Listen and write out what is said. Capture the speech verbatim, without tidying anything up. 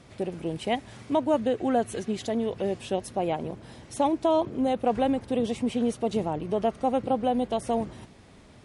w gruncie mogłaby ulec zniszczeniu przy odspajaniu. Są to problemy, których żeśmy się nie spodziewali. Dodatkowe problemy to są